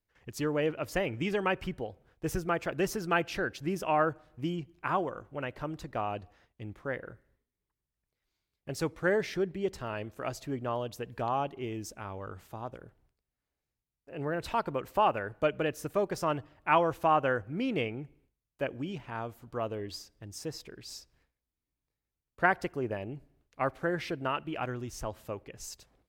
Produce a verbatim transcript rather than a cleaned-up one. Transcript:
It's your way of, of saying, these are my people. This is my tri- this is my church. These are the hour when I come to God in prayer. And so prayer should be a time for us to acknowledge that God is our Father. And we're going to talk about Father, but, but it's the focus on our Father, meaning that we have brothers and sisters. Practically then, our prayer should not be utterly self-focused.